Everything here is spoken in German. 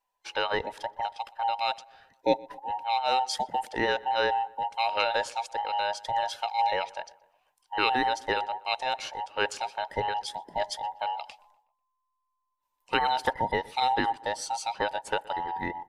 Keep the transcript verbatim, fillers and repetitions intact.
Stelle auf dem Beitrag ob unsere zukünftige unsere restlichen Leistungen verarbeitet. Möglichst werden Match und Rätselverkehr zu Kurzum ändert. Die größte Kurve wird des Sache der Zeit gegeben.